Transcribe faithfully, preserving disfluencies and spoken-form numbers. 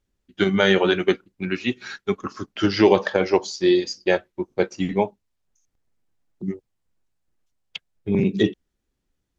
Demain, il y aura des nouvelles technologies. Donc, il faut toujours être à jour. C'est ce qui est un peu fatigant. Mm. Et